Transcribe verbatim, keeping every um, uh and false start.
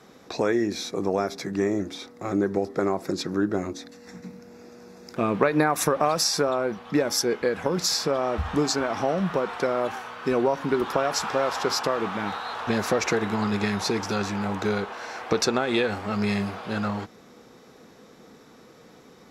plays of the last two games, uh, and they've both been offensive rebounds. Uh, right now for us, uh, yes, it, it hurts uh, losing at home, but uh, you know, welcome to the playoffs. The playoffs just started now. Being frustrated going to game six does you no good. But tonight, yeah, I mean, you know.